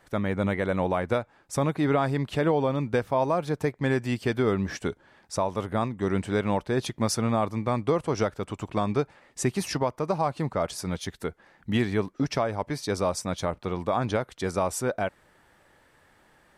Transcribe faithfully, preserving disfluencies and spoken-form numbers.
Meydana gelen olayda sanık İbrahim Keloğlan'ın defalarca tekmelediği kedi ölmüştü. Saldırgan görüntülerin ortaya çıkmasının ardından dört Ocak'ta tutuklandı, sekiz Şubat'ta da hakim karşısına çıktı. Bir yıl üç ay hapis cezasına çarptırıldı ancak cezası er